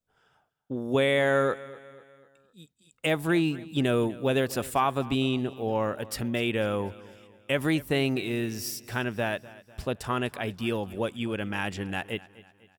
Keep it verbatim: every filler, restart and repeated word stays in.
where every, you know, whether it's a fava bean or a tomato, everything is kind of that platonic ideal of what you would imagine that it